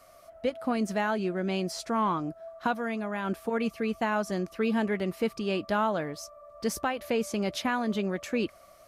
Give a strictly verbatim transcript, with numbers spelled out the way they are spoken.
Bitcoin's value remains strong, hovering around forty-three thousand three hundred fifty-eight dollars, despite facing a challenging retreat